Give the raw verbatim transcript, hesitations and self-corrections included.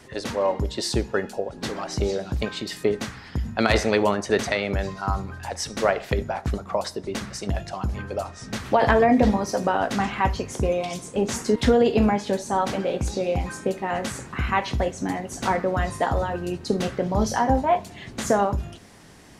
as well, which is super important to us here, and I think she's fit amazingly well into the team and um, had some great feedback from across the business in her time here with us. What I learned the most about my Hatch experience is to truly immerse yourself in the experience, because Hatch placements are the ones that allow you to make the most out of it. So